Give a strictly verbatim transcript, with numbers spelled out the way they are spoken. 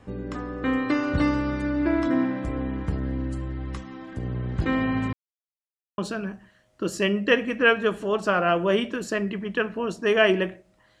motion है तो centre की तरफ जो फोर्स आ रहा है वही तो सेंट्रीपिटल फोर्स देगा, इलेक्ट